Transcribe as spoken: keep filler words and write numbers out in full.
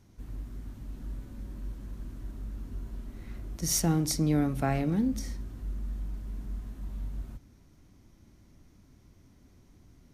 the sounds in your environment,